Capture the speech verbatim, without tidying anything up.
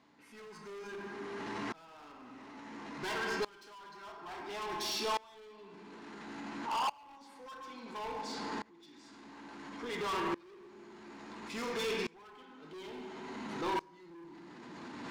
It feels good. Um, battery's going to charge up. Right now it's showing almost fourteen volts, which is pretty darn good. Fuel gauge is working again. Those of you who